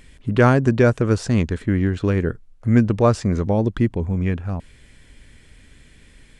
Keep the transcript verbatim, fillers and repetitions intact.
He died the death of a saint a few years later, amid the blessings of all the people whom he had helped.